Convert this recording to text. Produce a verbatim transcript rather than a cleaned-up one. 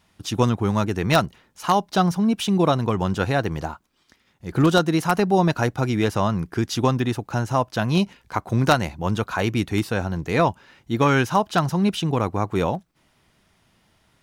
직원을 고용하게 되면 사업장 성립신고라는 걸 먼저 해야 됩니다. 근로자들이 사 대 보험에 가입하기 위해선 그 직원들이 속한 사업장이 각 공단에 먼저 가입이 돼 있어야 하는데요. 이걸 사업장 성립신고라고 하고요.